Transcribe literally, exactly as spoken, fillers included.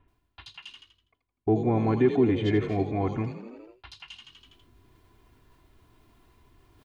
Ogún ọmọdé kò lè ṣeré fún ogún ọdún.